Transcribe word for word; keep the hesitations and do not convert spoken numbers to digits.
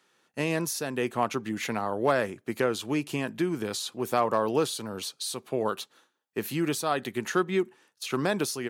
and send a contribution our way, because we can't do this without our listeners' support. If you decide to contribute, it's tremendously